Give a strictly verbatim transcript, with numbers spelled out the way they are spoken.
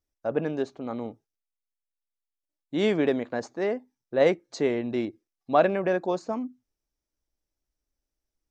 అభినందిస్తున్నాను. ఈ వీడియో మీకు నచ్చితే లైక్ చేయండి. మరిన్ని వీడియోల కోసం